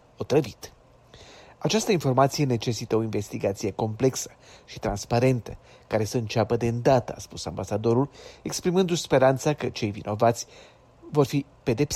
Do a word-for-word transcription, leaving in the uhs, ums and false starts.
otrăvit. Această informație necesită o investigație complexă și transparentă, care să înceapă de îndată, a spus ambasadorul, exprimându-și speranța că cei vinovați vor fi pedepsiți.